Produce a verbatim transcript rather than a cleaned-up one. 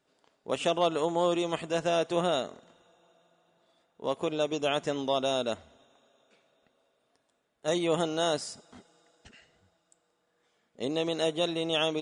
وشر الأمور محدثاتها وكل بدعة ضلالة. أيها الناس، إن من أجل نعم